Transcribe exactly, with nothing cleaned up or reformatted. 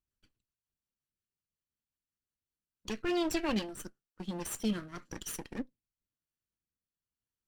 逆にジブリの作品で好きなのあったりする？